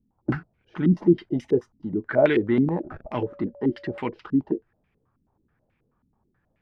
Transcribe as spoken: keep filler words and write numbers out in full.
Schließlich ist es die lokale Ebene, auf dem echte Fortschritte